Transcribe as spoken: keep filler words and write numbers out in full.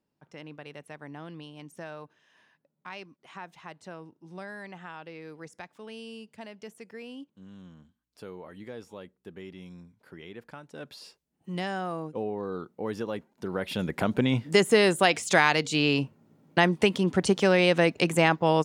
to anybody that's ever known me. And so I have had to learn how to respectfully kind of disagree. Mm. So are you guys like debating creative concepts? No. Or or is it like the direction of the company? This is like strategy. I'm thinking particularly of like, examples.